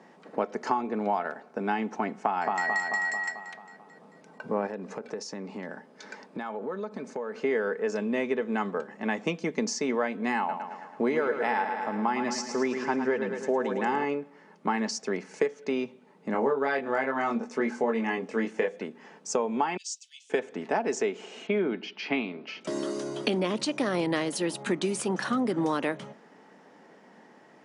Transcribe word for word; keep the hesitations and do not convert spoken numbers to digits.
what the Kangen water, the nine point five. Go ahead and put this in here. Now what we're looking for here is a negative number, and I think you can see right now we are at a minus three hundred forty-nine, minus three fifty. You know, we're riding right around the three forty-nine, three fifty. So minus three fifty, that is a huge change. Enagic ionizers producing Kangen water